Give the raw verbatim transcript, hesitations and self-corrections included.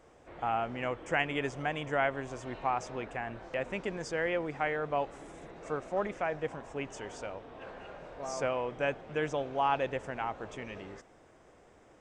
Um, you know, trying to get as many drivers as we possibly can. I think in this area we hire about f for forty-five different fleets or so. Wow. So that there's a lot of different opportunities.